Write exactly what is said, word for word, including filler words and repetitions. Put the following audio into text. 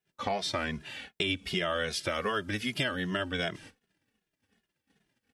call sign A P R S dot org. But if you can't remember that,